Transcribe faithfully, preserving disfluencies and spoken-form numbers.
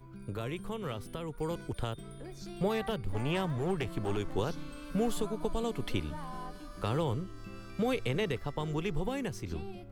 গাড়ীখন ৰাস্তাৰ ওপৰত উঠাত মই এটা ধুনীয়া মূৰ দেখিবলৈ পোৱাত মোৰ চকু কপালত উঠিল, কাৰণ মই এনে দেখা পাম বুলি ভবাই নাছিলোঁ।